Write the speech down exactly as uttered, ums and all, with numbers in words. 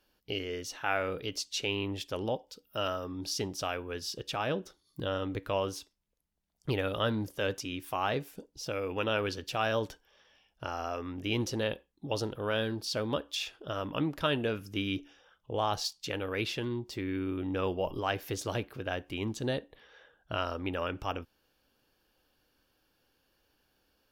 is how it's changed a lot um, since I was a child, um, because, you know, I'm thirty-five. So when I was a child, um, the internet wasn't around so much. Um, I'm kind of the last generation to know what life is like without the internet. Um, you know, I'm part of